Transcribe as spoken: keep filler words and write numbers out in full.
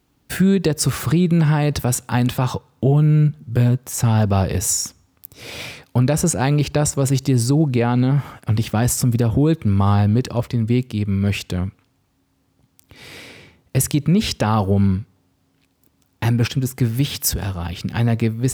Gefühl der Zufriedenheit, was einfach unbezahlbar ist. Und das ist eigentlich das, was ich dir so gerne, und ich weiß zum wiederholten Mal, mit auf den Weg geben möchte. Es geht nicht darum, ein bestimmtes Gewicht zu erreichen, einer gewissen